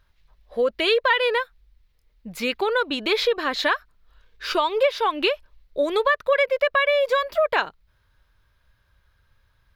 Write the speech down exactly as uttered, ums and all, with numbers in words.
হতেই পারে না! যে কোনো বিদেশী ভাষা সঙ্গে সঙ্গে অনুবাদ করে দিতে পারে এই যন্ত্রটা?